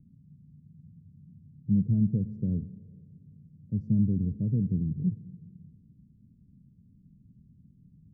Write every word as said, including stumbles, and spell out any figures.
in the context of assembled with other believers,